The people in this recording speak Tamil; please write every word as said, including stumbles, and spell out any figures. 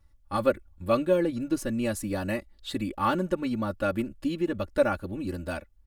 அவர் வங்காள இந்து சந்நியாசியான ஸ்ரீ ஆனந்தமயி மாதாவின் தீவிர பக்தராகவும் இருந்தார்.